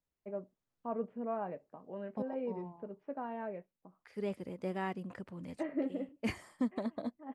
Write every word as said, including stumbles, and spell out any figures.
이거 바로 들어야겠다. 오늘 어, 어. 플레이리스트로 추가해야겠어. 그래, 그래. 내가 링크 보내줄게.